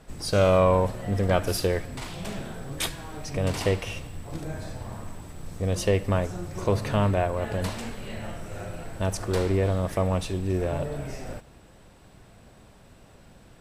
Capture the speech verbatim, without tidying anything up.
So Ethan got this here. He's gonna take gonna take my close combat weapon. That's grody. I don't know if I want you to do that.